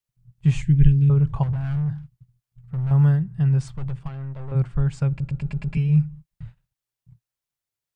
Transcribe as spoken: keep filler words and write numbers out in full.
distribute a load called M for moment, and this will define the load for sub key.